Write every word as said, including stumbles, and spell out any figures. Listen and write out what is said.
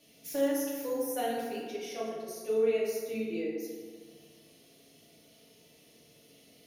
First full sound feature shot at Astoria Studios.